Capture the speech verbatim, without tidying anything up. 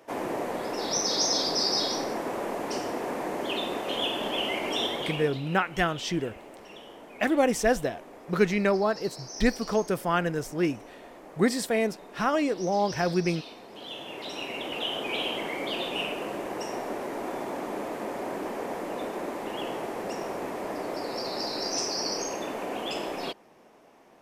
Can be a knockdown shooter. Everybody says that because you know what? It's difficult to find in this league. Grizzlies fans, how long have we been...